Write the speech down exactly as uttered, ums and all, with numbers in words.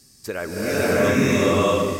Said I really love